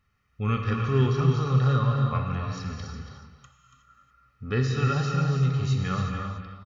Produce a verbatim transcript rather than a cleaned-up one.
오늘 백 퍼센트 상승을 하여 마무리했습니다. 매수를 하시는 분이 계시면